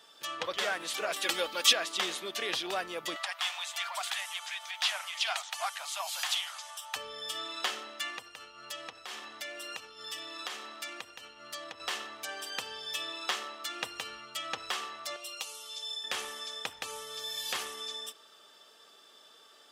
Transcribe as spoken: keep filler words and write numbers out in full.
В океане страсти рвет на части изнутри, желание быть одним из них. Последний предвечерний час оказался тих.